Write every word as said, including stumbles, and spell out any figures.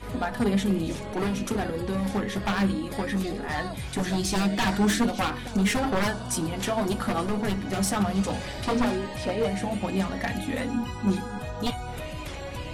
对吧？特别是你不论是住在伦敦，或者是巴黎，或者是米兰，就是一些大都市的话，你生活了几年之后，你可能都会比较向往一种偏向于田园生活那样的感觉。你你。